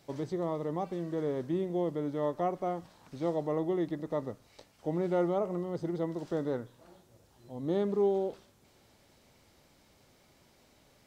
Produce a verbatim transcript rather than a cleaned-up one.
Basically, other mating bingo, Beljo carta, joga balaguli, quinto carta. Comunidade barra, que não me serve muito com o membro